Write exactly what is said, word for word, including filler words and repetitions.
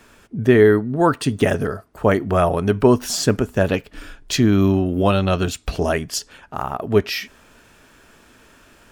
they work together quite well, and they're both sympathetic to one another's plights, uh, which